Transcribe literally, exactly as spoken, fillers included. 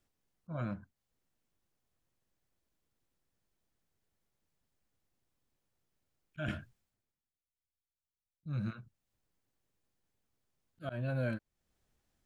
Aynen. Heh. Hı hı. Aynen öyle.